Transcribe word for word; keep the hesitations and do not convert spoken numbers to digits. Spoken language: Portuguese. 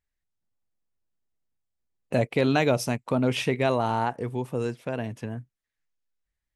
É aquele negócio, né? Quando eu chegar lá, eu vou fazer diferente, né?